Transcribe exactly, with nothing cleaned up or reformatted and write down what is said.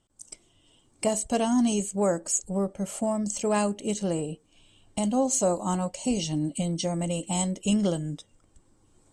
Gasparini's works were performed throughout Italy, and also on occasion in Germany and England.